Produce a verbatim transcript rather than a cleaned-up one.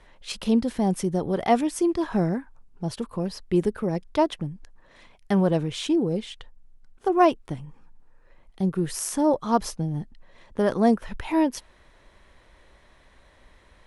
she came to fancy that whatever seemed to her must, of course, be the correct judgment, and whatever she wished, the right thing, and grew so obstinate that at length her parents